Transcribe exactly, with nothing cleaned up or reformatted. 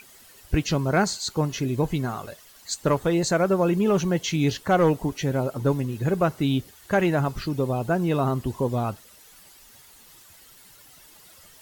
Pričom raz skončili vo finále. Z trofeje sa radovali Miloš Mečíř, Karol Kučera a Dominik Hrbatý, Karina Habšudová, Daniela Hantuchová,